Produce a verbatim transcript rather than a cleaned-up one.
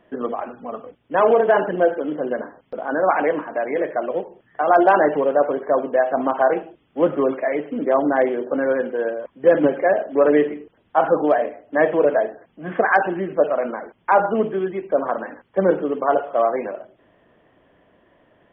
ማለት ማለት ነው ና ወረዳን ተመስል ተለና አና ባዓለም ማህዳር የለካለሁ ታላላ ናይ ወረዳ ፖለቲካ ጉዳይ አማካሪ ወድ ወልቃይት እንዲያውም ናይ ኮሎኔል ደመቀ ጎረቤት አፈጉባኤ ናይ ወረዳ ዝስርዓት እዚ ፈጠረና አብዱ ድብዚ ተማርና ትምህርቱ በኋላ ተባባሪ ነበር